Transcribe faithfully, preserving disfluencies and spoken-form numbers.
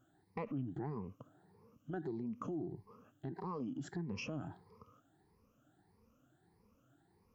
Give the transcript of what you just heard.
Edwin Brown, Madeline Khoo, and Ali Iskandar Shah.